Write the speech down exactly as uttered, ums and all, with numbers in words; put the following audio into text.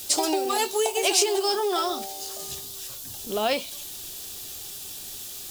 exchange गरौँ न ल है